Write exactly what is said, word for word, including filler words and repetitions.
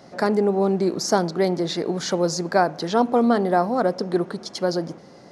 kandi n'ubundi usanzwe urengeje ubushobozi bwabyo. Jean Paul Maniraho aratubwira uko iki kibazo